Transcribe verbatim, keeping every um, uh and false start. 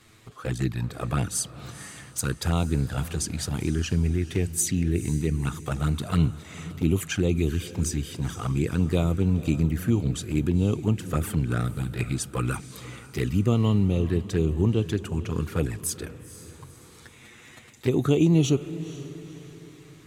Präsident Abbas. Seit Tagen greift das israelische Militär Ziele in dem Nachbarland an. Die Luftschläge richten sich nach Armeeangaben gegen die Führungsebene und Waffenlager der Hisbollah. Der Libanon meldete hunderte Tote und Verletzte. Der ukrainische